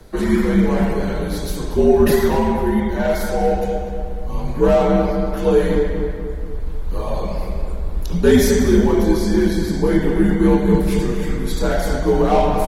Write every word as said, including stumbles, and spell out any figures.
Anything like that. This is for floors, concrete, asphalt, um, gravel, clay. Um, basically what this is, is a way to rebuild infrastructure. This tax will go out